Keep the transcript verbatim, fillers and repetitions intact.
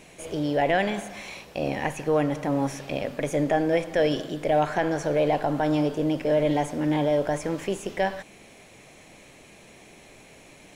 Y varones, eh, así que bueno, estamos eh, presentando esto y, y trabajando sobre la campaña que tiene que ver en la Semana de la Educación Física.